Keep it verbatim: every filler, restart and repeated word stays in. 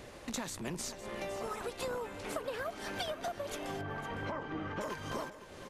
Adjustments. What do we do? For now, be a puppet.